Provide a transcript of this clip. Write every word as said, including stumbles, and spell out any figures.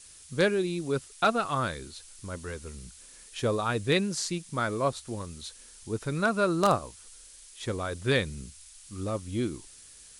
Verily, with other eyes, my brethren, shall I then seek my lost ones, with another love shall I then love you.